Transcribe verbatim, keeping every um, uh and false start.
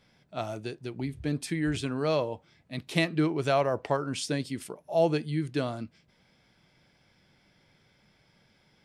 uh, that, that we've been two years in a row and can't do it without our partners. Thank you for all that you've done